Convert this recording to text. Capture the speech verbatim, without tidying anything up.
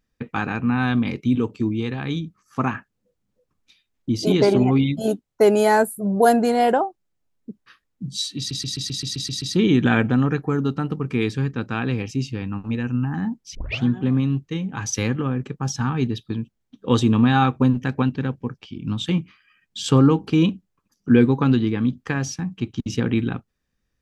preparar nada, me metí lo que hubiera ahí, fra. Y ¿Y, sí, estuvo tenía, bien. y tenías buen dinero? Sí, sí, sí, sí, sí, sí, sí, sí, sí, sí, la verdad no recuerdo tanto porque eso se trataba del ejercicio, de no mirar nada, simplemente hacerlo, a ver qué pasaba y después, o si no me daba cuenta cuánto era porque, no sé, solo que luego cuando llegué a mi casa, que quise abrir la